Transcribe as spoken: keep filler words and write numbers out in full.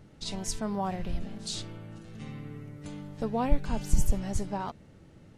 from water damage. The water cop system has a valve